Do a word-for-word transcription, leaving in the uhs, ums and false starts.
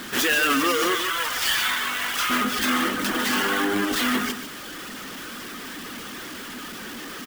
Devil.